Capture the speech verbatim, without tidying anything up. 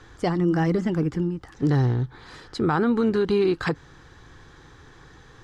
않은가 이런 생각이 듭니다. 네, 지금 많은 분들이 가